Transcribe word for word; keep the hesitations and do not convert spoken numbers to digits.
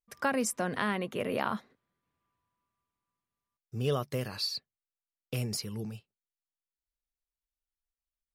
Kariston äänikirjaa. Mila Teräs, Ensilumi.